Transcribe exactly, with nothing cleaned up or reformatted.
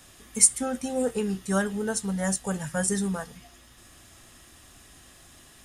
Este último emitió algunas monedas con la faz de su madre.